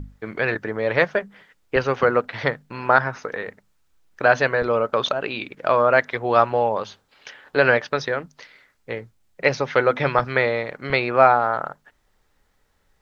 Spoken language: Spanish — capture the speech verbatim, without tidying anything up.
en el primer jefe. Y eso fue lo que más eh, gracia me logró causar. Y ahora que jugamos la nueva expansión, eh, eso fue lo que más me, me iba